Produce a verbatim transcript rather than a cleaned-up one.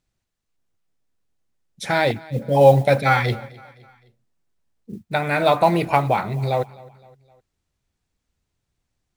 ใช่เปิดโปงกระจายดังนั้นเราต้องมีความหวังเรา